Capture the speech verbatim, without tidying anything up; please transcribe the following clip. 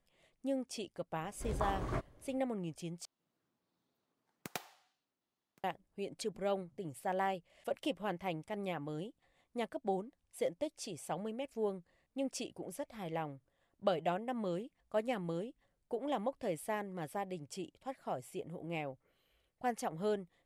Nhưng chị Kpa Seza, sinh năm một nghìn chín trăm huyện Chư Prong, tỉnh Gia Lai, vẫn kịp hoàn thành căn nhà mới. Nhà cấp bốn, diện tích chỉ sáu mươi mét vuông, nhưng chị cũng rất hài lòng. Bởi đón năm mới, có nhà mới, cũng là mốc thời gian mà gia đình chị thoát khỏi diện hộ nghèo. Quan trọng hơn,